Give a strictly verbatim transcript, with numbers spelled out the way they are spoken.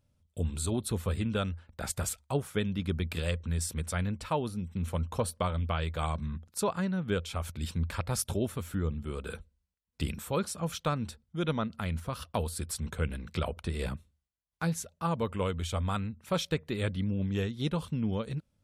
um so zu verhindern, dass das aufwendige Begräbnis mit seinen Tausenden von kostbaren Beigaben zu einer wirtschaftlichen Katastrophe führen würde. Den Volksaufstand würde man einfach aussitzen können, glaubte er. Als abergläubischer Mann versteckte er die Mumie jedoch nur in